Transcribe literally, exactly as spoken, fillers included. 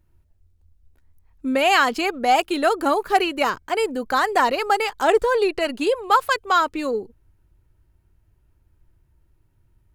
મેં આજે બે કિલો ઘઉં ખરીદ્યા અને દુકાનદારે મને અડધો લિટર ઘી મફતમાં આપ્યું.